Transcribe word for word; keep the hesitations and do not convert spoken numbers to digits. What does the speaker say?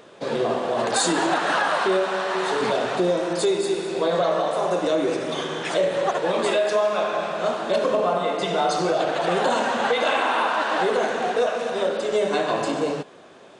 对吧？往是，对啊，是不是？对啊，所以是我要不要放得比较远？哎，我们别再装了啊！要不要把你眼镜拿出来？没带，没带，没带。没有，没有，今天还好，今天。